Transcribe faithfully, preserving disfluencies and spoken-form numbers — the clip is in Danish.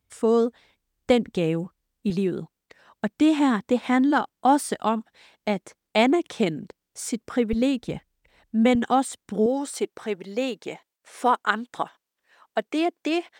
fået den gave i livet. Og det her, det handler også om at anerkende sit privilegie, men også bruge sit privilegie for andre. Og det er det,